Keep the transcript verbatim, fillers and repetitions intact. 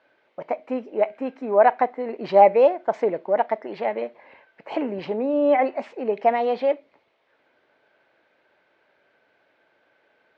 ويأتيك ورقة الإجابة، تصلك ورقة الإجابة بتحلي جميع الأسئلة كما يجب،